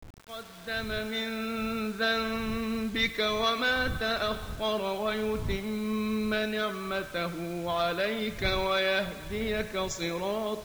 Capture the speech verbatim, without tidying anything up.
قدم من ذنبك وما تأخر ويتم نعمته عليك ويهديك صراطا